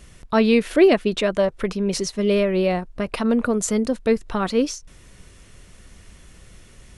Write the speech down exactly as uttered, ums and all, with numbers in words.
Are you free of each other, pretty Missus Valeria, by common consent of both parties?